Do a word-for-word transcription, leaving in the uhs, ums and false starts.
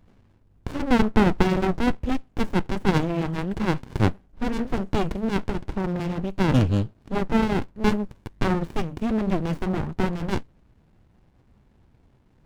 ถ้ามองต่อไปเราก็พลิกกระสับกระส่ายอย่างนั้นค่ะเพราะนั้นสิ่งต่างขึ้นมาปรับพรมเลยค่ะพี่ต่อแล้วก็นั่งเอาสิ่งที่มันอยู่ในสมองตัวนั้น